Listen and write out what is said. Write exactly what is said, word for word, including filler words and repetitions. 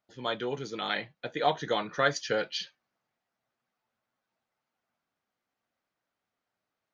for my daughters and I at the Octagon, Christchurch.